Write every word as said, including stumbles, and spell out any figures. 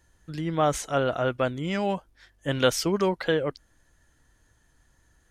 Limas al Albanio en la sudo kaj okcidento.